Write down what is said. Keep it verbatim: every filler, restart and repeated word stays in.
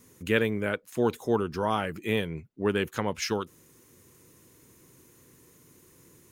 getting that fourth quarter drive in where they've come up short.